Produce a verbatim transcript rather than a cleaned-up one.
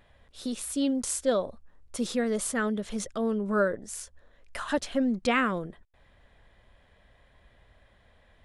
He seemed still to hear the sound of his own words. Cut him down!